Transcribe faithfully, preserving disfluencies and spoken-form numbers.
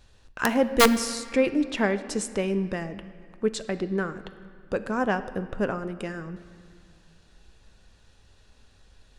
I had been straitly charged to stay in bed, which I did not, but got up and put on a gown.